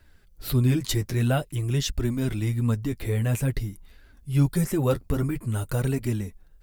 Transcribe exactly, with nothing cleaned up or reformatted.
Sunil छेत्रीला English premier लीगमध्ये खेळण्यासाठी यू.के.चे work permit नाकारले गेले.